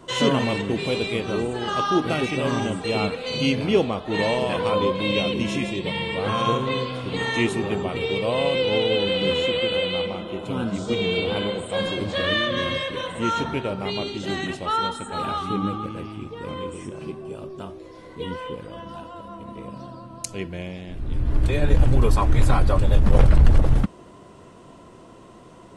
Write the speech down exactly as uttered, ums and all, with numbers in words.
ရှုနာမှာတို့ဖွဲ့တဲ့ကဲတော့အခုတန်ရှင်တော်မြတ်ဘုရားဒီမြို့မှာကိုတော့ဟာလေလုယာတည်ရှိစေတော်မူပါယေရှုတင်ပါတယ်ကိုတော့ဟိုယေရှုခရစ်တော်နာမဖြင့်ကျွန်တော်ဒီဝိညာဉ်တော်အားလုံးကိုတောင်းဆိုကြတယ်ယေရှုခရစ်တော်နာမဖြင့်ယေရှုဆောဆရာစကားအားဖြင့်လည်းကြည့်တယ်ယေရှုခရစ်တော်တောင်းယေရှုတော်နာမဖြင့်အာမင်တဲ့လေအမှုတော်ဆောင်ကိစ္စအကြောင်းလည်းပြော